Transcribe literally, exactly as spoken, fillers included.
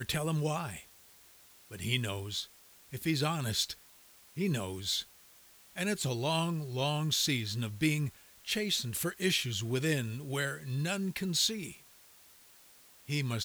or tell him why. But he knows. If he's honest, he knows. And it's a long, long season of being chastened for issues within where none can see. He must